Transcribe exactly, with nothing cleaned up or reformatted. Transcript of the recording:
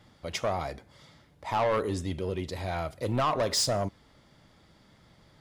a tribe. Power is the ability to have, and not like some